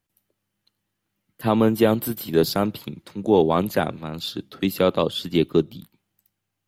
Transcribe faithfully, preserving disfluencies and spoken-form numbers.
他们将自己的商品通过网展方式推销到世界各地。